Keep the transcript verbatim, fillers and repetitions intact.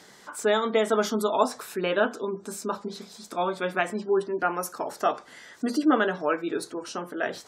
Und der ist aber schon so ausgeflattert und das macht mich richtig traurig, weil ich weiß nicht, wo ich den damals gekauft habe. Müsste ich mal meine Haul-Videos durchschauen vielleicht.